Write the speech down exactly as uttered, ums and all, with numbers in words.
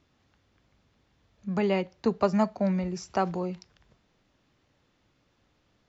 блядь тупо знакомились с тобой